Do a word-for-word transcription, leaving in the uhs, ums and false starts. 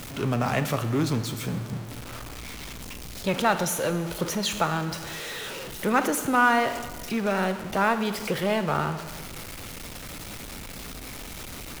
und immer eine einfache Lösung zu finden. Ja klar, das ist ähm, prozesssparend. Du hattest mal über David Gräber